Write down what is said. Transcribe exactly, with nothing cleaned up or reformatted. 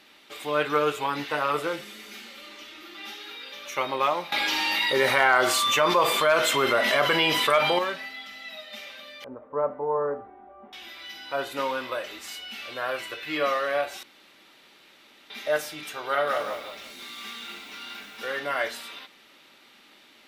Floyd Rose one thousand tremolo. It has jumbo frets with an ebony fretboard, and the fretboard has no inlays, and that is the P R S S E Torero. Very nice.